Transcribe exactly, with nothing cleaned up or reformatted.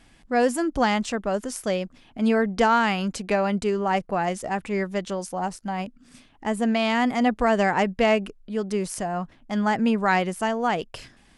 Rose and Blanche are both asleep, and you are dying to go and do likewise after your vigils last night. As a man and a brother, I beg you'll do so, and let me ride as I like."